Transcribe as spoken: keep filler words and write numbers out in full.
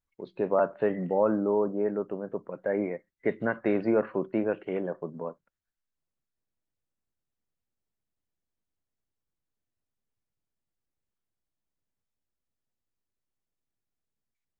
उसके बाद फिर बॉल लो, ये लो, तुम्हें तो पता ही है कितना तेजी और फुर्ती का खेल है फुटबॉल।